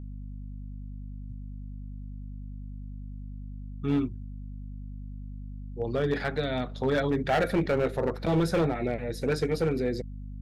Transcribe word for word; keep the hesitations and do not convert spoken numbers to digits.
امم والله دي حاجة قوية أوي. أنت عارف، أنت فرجتها مثلا على سلاسل مثلا زي